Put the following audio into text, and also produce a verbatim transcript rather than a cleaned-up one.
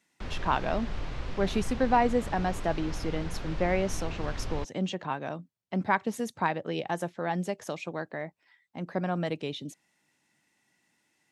Chicago, where she supervises M S W students from various social work schools in Chicago and practices privately as a forensic social worker and criminal mitigation